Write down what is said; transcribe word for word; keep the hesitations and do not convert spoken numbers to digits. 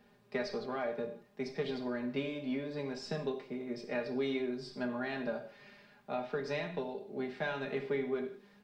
Guess was right, that these pigeons were indeed using the symbol keys as we use memoranda. Uh, for example, we found that if we would